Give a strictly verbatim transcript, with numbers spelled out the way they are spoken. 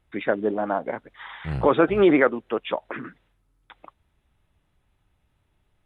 ufficiale dell'anagrafe. Mm. Cosa significa tutto ciò?